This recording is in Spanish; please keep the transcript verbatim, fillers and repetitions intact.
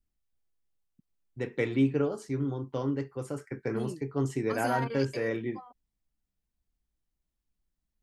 de peligros y un montón de cosas que tenemos sí. que considerar o sea, antes de él.